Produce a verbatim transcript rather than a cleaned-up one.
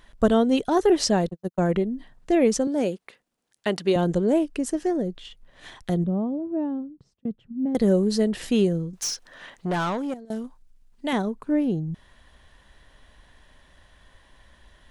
But on the other side of the garden there is a lake, and beyond the lake is a village, and all around stretch meadows and fields, now yellow, now green.